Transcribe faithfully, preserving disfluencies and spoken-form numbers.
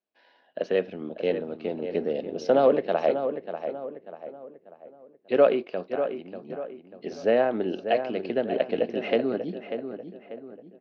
أسافر من مكان لمكان وكده يعني، بس أنا هاقول لِك على حاجة، إيه رأيِك لو تعلّميني إزاي أعمل أكلة كده من الأكلات الحلوة دي